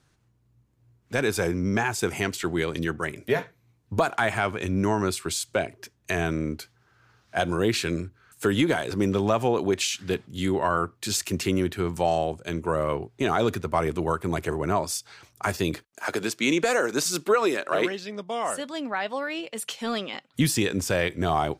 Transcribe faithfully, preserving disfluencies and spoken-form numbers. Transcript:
that is a massive hamster wheel in your brain. Yeah. But I have enormous respect and admiration for you guys. I mean, the level at which that you are just continue to evolve and grow. You know, I look at the body of the work and like everyone else, I think, how could this be any better? This is brilliant, right? They're raising the bar. Sibling rivalry is killing it. You see it and say, no, I,